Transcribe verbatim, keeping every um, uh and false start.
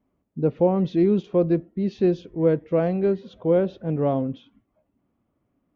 The forms used for the pieces were triangles, squares and rounds.